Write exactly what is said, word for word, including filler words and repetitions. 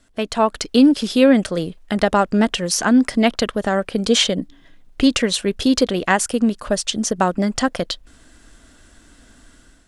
They talked incoherently and about matters unconnected with our condition, Peters repeatedly asking me questions about Nantucket.